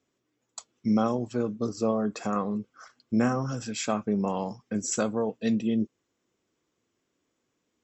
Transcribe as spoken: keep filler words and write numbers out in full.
Malville Bazaar town now has a shopping mall and several Indian